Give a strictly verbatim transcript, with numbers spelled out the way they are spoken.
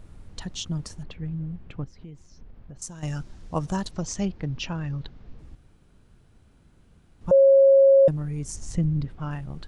Touch not that ring, 'twas his, the sire of that forsaken child. Memories sin defiled.